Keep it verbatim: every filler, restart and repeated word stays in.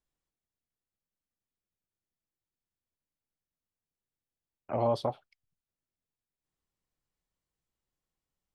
اه صح.